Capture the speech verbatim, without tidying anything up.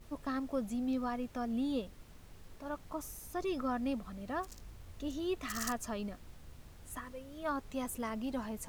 त्यो कामको जिम्मेवारी त लिएँ, तर कसरी गर्ने भनेर केही थाहा छैन। साह्रै अत्यास लागिरहेछ।